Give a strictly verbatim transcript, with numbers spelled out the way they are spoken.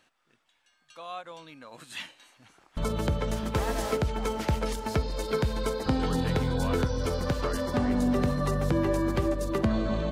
God only knows.